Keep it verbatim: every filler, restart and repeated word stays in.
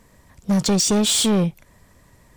那这些事